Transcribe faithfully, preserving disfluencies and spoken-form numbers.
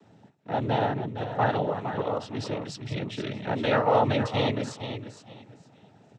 And then the final one I will also be saying is efficiency, and they are all maintained.